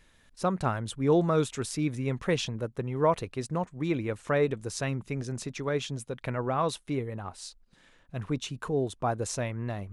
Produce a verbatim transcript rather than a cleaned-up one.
Sometimes we almost receive the impression that the neurotic is not really afraid of the same things and situations that can arouse fear in us, and which he calls by the same name.